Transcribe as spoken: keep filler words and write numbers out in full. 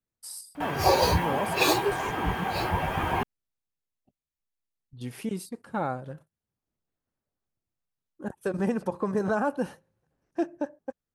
Nossa, que isso? Difícil, cara. Também não pode comer nada.